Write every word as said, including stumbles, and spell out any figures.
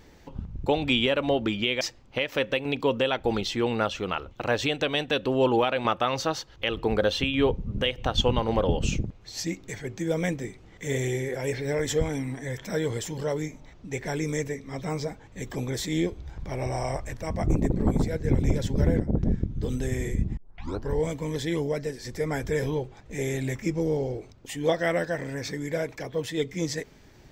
con Guillermo Villegas, jefe técnico de la Comisión Nacional. Recientemente tuvo lugar en Matanzas el congresillo de esta zona número dos. Sí, efectivamente. Eh, ahí se realizó en el estadio Jesús Rabí de Calimete, Matanzas, el congresillo para la etapa interprovincial de la Liga Azucarera, donde aprobó en el congresillo jugar del sistema de tres dos. El equipo Ciudad Caracas recibirá el catorce y el quince